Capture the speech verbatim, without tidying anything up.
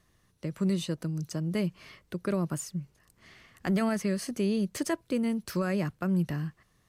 네, 보내주셨던 문자인데 또 끌어와 봤습니다. 안녕하세요 수디. 투잡뛰는 두 아이 아빠입니다.